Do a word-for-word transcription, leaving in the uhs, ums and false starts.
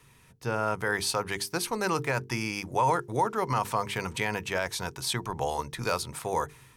uh, various subjects. This one, they look at the wardrobe malfunction of Janet Jackson at the Super Bowl in two thousand four.